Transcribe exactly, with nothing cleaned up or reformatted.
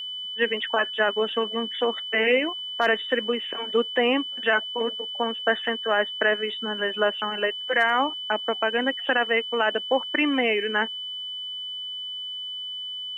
Dia vinte e quatro de agosto houve um sorteio para a distribuição do tempo, de acordo com os percentuais previstos na legislação eleitoral. A propaganda que será veiculada por primeiro na